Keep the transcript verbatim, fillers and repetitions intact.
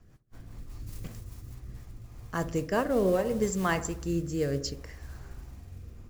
а ты король без матики и девочек